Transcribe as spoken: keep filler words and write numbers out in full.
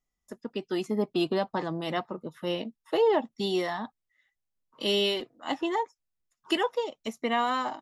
concepto que tú dices de película palomera porque fue, fue divertida. Eh, al final, creo que esperaba